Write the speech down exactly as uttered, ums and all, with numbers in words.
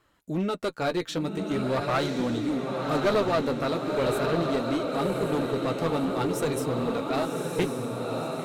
ಉನ್ನತ ಕಾರ್ಯಕ್ಷಮತೆ ಇರುವ ಹಾಯಿ ದೋಣಿಯು ಅಗಲವಾದ ತಲಪುಗಳ ಸರಣಿಯಲ್ಲಿ ಅಂಕುಡೊಂಕು ಪಥವನ್ನು ಅನುಸರಿಸುವ ಮೂಲಕ